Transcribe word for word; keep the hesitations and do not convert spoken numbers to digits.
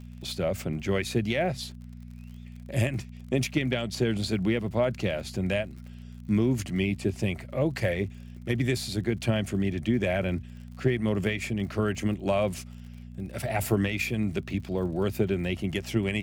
stuff? And Joy said, yes. And then she came downstairs and said, we have a podcast. And that moved me to think, okay, maybe this is a good time for me to do that and create motivation, encouragement, love, and affirmation that people are worth it and they can get through anything.